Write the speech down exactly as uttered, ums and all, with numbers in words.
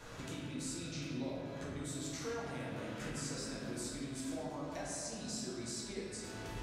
Keeping C G low produces trail handling consistent with Ski-Doo's former S C Series skids.